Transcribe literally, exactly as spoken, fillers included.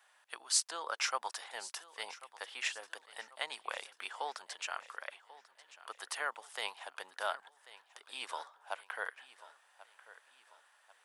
It was still a trouble to him to think that he should have been in any way beholden to John Gray. But the terrible thing had been done. The evil had occurred.